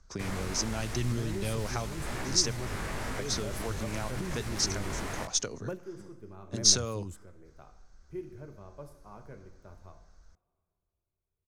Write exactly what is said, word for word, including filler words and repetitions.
cleaning was, and I didn't really know how these different types of working out and fitness kind of crossed over. And so